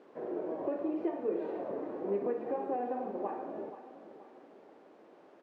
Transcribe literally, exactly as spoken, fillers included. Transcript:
Continue serre gauche. On est poids du corps sur la jambe droite.